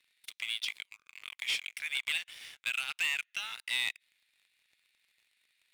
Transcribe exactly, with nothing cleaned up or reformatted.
tu P D G, che è una location incredibile, verrà aperta e